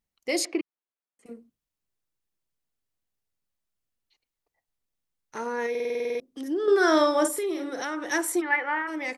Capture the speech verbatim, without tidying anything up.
Desde criança. Assim. Ai, não, assim, a- assim, lá, lá na minha